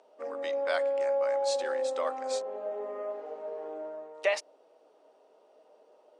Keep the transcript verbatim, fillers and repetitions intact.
We're beaten back again by a mysterious darkness. Yes.